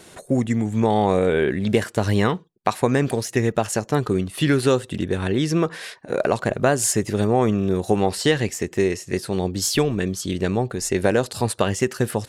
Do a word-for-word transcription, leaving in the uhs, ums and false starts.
proue du mouvement euh, libertarien, parfois même considérée par certains comme une philosophe du libéralisme, euh, alors qu'à la base c'était vraiment une romancière et que c'était c'était son ambition, même si évidemment que ses valeurs transparaissaient très fortement.